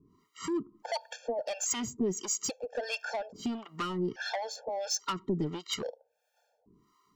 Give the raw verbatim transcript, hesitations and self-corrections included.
Food cooked for ancestors is typically consumed by households after the ritual.